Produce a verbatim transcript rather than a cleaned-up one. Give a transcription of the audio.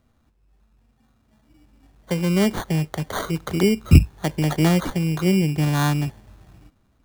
полуночное такси клип однозначен дима билана